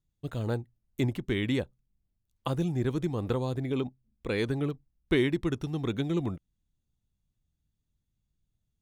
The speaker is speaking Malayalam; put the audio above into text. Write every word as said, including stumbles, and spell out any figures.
കാണാൻ എനിക്ക് പേടിയാ. അതിൽ നിരവധി മന്ത്രവാദിനികളും പ്രേതങ്ങളും പേടിപ്പെടുത്തുന്ന മൃഗങ്ങളുമുണ്ട്.